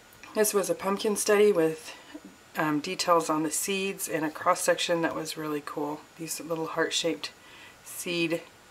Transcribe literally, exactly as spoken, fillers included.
This was a pumpkin study with um, details on the seeds and a cross-section that was really cool. These little heart-shaped seed